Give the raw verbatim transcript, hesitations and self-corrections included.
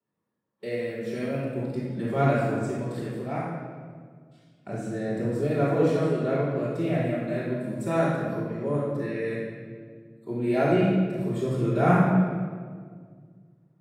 אה, שהם נוקטים לבד, אנחנו רוצים עוד חברה, אז uh, אתם מוזמנים לבוא לשלוח הודעה בפרטי, אני המנהל בקבוצה, אתם יכולים לראות, uh, קוראים לי יאלי, אתם יכולים לשלוח הודעה.